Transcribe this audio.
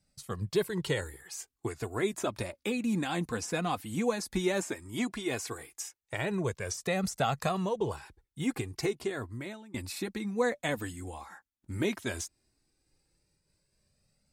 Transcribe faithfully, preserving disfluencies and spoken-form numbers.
from different carriers with rates up to eighty-nine percent off U S P S and U P S rates. And with the Stamps dot com mobile app, you can take care of mailing and shipping wherever you are. Make this